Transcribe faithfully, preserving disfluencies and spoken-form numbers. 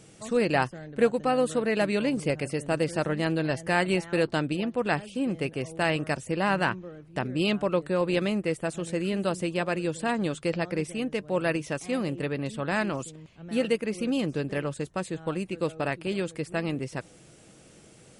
Venezuela, preocupado sobre la violencia que se está desarrollando en las calles, pero también por la gente que está encarcelada, también por lo que obviamente está sucediendo hace ya varios años, que es la creciente polarización entre venezolanos y el decrecimiento entre los espacios políticos para aquellos que están en desacuerdo.